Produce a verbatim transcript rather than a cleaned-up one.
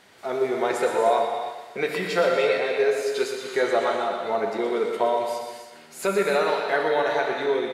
I'm leaving my step raw. In the future, I may add this just because I might not want to deal with the problems. Something that I don't ever want to have to deal with